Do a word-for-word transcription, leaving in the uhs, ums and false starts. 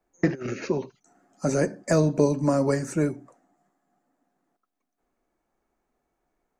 a little as I elbowed my way through.